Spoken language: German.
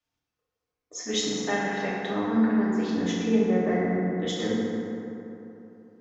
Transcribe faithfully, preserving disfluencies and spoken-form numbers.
Zwischen zwei Reflektoren können sich nur stehende Wellen bestimmen.